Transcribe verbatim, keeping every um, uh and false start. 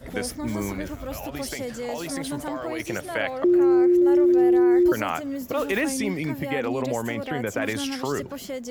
this moon, all these things, all these things from far away can affect or not. But it is seeming to get a little more mainstream that that is true.